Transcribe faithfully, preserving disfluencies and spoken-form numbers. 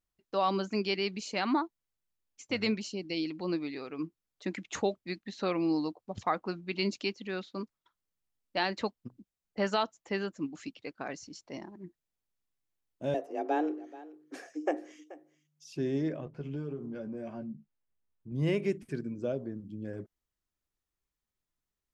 Doğamızın gereği bir şey ama Hı hı. istediğim bir şey değil, bunu biliyorum. Çünkü çok büyük bir sorumluluk. Farklı bir bilinç getiriyorsun. Yani çok tezat, tezatım bu fikre karşı işte yani. Evet ya ben şeyi hatırlıyorum yani hani niye getirdiniz abi beni dünyaya?